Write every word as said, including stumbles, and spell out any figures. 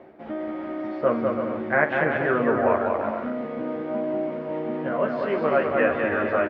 Some action here in the water. Now let's see what I get here as I